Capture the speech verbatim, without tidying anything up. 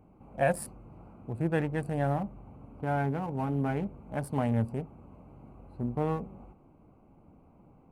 S, उसी तरीके से यहाँ क्या आएगा one by S minus A, simple